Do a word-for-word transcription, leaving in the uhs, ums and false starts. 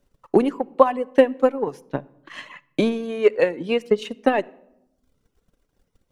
У них упали темпы роста. И э, если считать